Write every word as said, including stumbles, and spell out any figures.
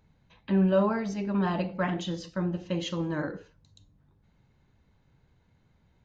and lower zygomatic branches from the facial nerve.